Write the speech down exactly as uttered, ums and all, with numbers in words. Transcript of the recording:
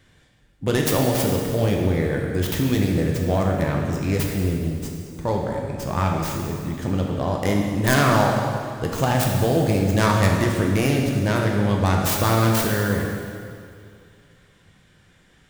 But it's almost to the point where there's too many that it's watered down because E S P N needs programming. So obviously you're coming up with all, and now the classic bowl games now have different names because now they're going by the sponsor.